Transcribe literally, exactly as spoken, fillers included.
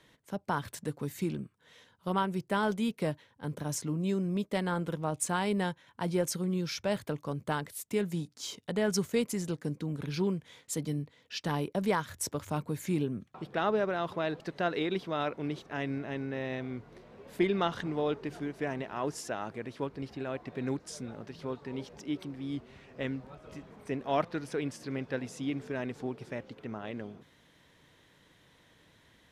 fa part da quel film. Roman Vital di che, entras l'union miteinander Valzaina, hagi els reuniu spert al contact tiel vitg, ed els Uffezis del Kanton Grischun seien stai a viachts per fa quel film. Ich glaube aber auch, weil ich total ehrlich war und nicht ein, ein ähm Film machen wollte für, für eine Aussage. Ich wollte nicht die Leute benutzen oder ich wollte nicht irgendwie ähm, den Ort oder so instrumentalisieren für eine vorgefertigte Meinung.